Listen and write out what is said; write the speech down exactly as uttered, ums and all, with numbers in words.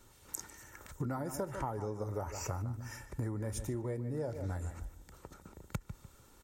Wnaeth yr haul ddod allan, neu wnest ti wenu arna i?